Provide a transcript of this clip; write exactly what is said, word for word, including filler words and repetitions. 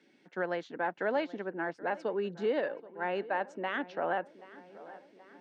after relationship after relationship with narcissists. That's what we do, right? That's natural. That's